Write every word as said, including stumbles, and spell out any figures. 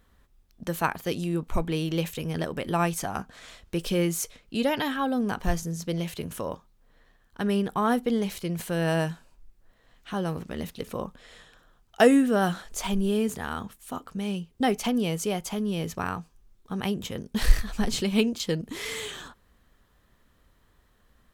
the fact that you're probably lifting a little bit lighter, because you don't know how long that person's been lifting for. I mean, I've been lifting for, how long have I been lifting for? Over ten years now. Fuck me. No, ten years. Yeah, ten years. Wow. I'm ancient. I'm actually ancient.